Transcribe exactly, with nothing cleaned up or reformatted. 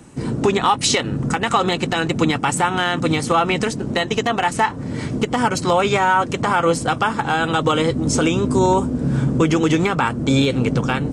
punya option. Karena kalau misalnya kita nanti punya pasangan, punya suami, terus nanti kita merasa kita harus loyal, kita harus apa, nggak uh, boleh selingkuh, ujung-ujungnya batin gitu kan.